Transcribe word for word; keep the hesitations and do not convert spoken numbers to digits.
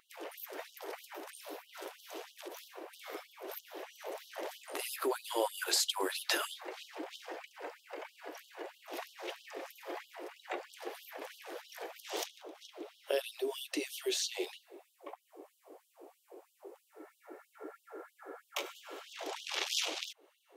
Going home at a story time. I had a new idea for a scene.